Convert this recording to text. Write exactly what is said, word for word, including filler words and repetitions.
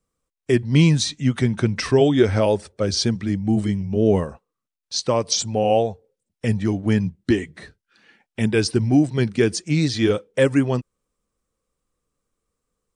It means you can control your health by simply moving more. Start small and you'll win big. And as the movement gets easier, everyone